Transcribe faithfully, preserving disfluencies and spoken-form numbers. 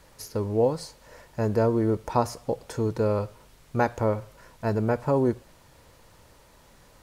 the walls, and then we will pass to the mapper, and the mapper will